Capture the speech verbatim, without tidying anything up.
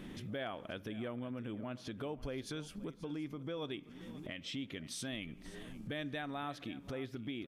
Belle as the young woman who wants to go places with believability, and she can sing. Ben Danilowski plays the beat.